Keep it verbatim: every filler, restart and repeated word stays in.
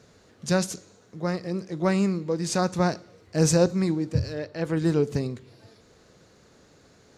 Just Guanyin Bodhisattva has helped me with uh, every little thing.